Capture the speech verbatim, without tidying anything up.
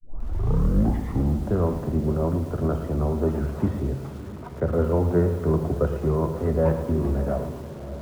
Assumpte del Tribunal Internacional de Justícia, que resol que l'ocupació era il·legal.